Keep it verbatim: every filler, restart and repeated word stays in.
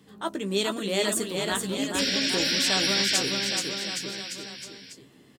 A primeira mulher a se tornar líder do povo chavante.